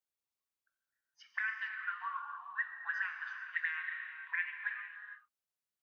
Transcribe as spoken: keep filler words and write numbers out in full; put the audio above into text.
Si tratta di una monovolume basata su chiavette elettroniche.